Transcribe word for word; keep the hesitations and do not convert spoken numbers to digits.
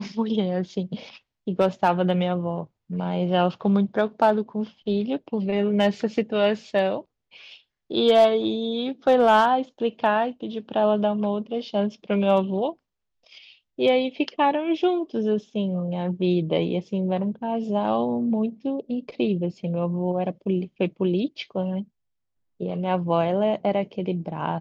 mulher, assim, que gostava da minha avó. Mas ela ficou muito preocupada com o filho, por vê-lo nessa situação. E aí foi lá explicar e pedir para ela dar uma outra chance pro meu avô. E aí ficaram juntos, assim, a vida. E, assim, era um casal muito incrível, assim. Meu avô era, poli- foi político, né? E a minha avó, ela era equilibrada,